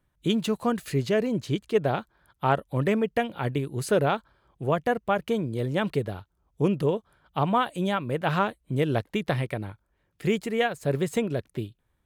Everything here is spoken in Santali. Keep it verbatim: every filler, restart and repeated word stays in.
ᱤᱧ ᱡᱚᱠᱷᱚᱱ ᱯᱷᱨᱤᱡᱟᱨ ᱤᱧ ᱡᱷᱤᱡ ᱠᱮᱫᱟ ᱟᱨ ᱚᱸᱰᱮ ᱢᱤᱫᱴᱟᱝ ᱟᱹᱰᱤ ᱩᱥᱟᱹᱨᱟ ᱳᱣᱟᱴᱟᱨ ᱯᱟᱨᱠᱤᱧ ᱧᱮᱞᱧᱟᱢ ᱠᱮᱫᱟ ᱩᱱᱫᱚ ᱟᱢᱟᱜ ᱤᱧᱟᱹᱜ ᱢᱮᱫᱦᱟ ᱧᱮᱞ ᱞᱟᱹᱠᱛᱤ ᱛᱟᱦᱮᱸ ᱠᱟᱱᱟ ᱾ ᱯᱷᱨᱤᱡᱽ ᱨᱮᱭᱟᱜ ᱥᱟᱨᱵᱷᱤᱥᱤᱝ ᱞᱟᱹᱠᱛᱤ ᱾